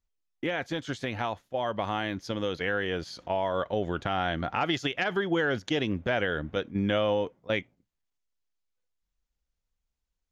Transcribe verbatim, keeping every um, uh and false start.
Yeah, it's interesting how far behind some of those areas are over time. Obviously, everywhere is getting better, but no, like